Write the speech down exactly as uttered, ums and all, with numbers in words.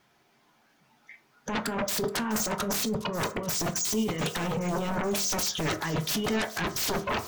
Takatsuka Sakazuko was succeeded by her younger sister Ikeda Atsuko.